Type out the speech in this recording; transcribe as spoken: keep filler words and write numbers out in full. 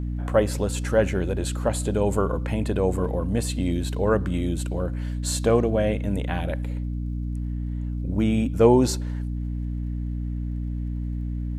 priceless treasure that is crusted over or painted over or misused or abused or stowed away in the attic. We, those